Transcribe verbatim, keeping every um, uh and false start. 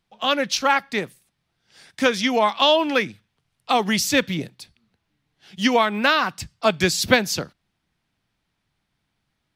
unattractive because you are only a recipient. You are not a dispenser.